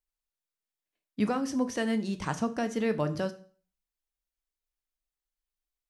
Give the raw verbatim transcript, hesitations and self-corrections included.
유광수 목사는 이 다섯 가지를 먼저